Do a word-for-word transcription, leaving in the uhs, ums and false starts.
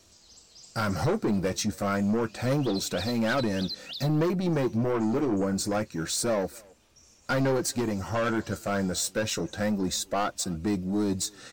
I'm hoping that you find more tangles to hang out in and maybe make more little ones like yourself. I know it's getting harder to find the special tangly spots in big woods